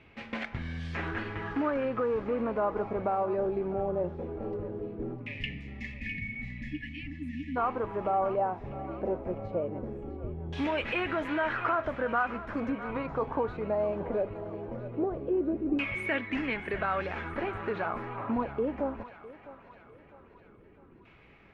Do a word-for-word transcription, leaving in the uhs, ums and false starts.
Moj ego je vedno dobro prebavljal limone. Dobro prebavlja prepečenec. Moj ego z lahkoto prebavi tudi dve kokoši naenkrat. Moj ego tudi sardine prebavlja brez težav. Moj ego